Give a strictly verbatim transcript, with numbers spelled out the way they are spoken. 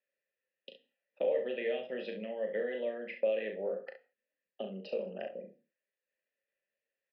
However, the authors ignore a very large body of work on tone mapping.